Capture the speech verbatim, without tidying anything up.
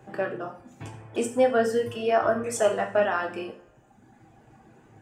कर लो। इसने वज़ू किया और मुसल्ला पर आ गए।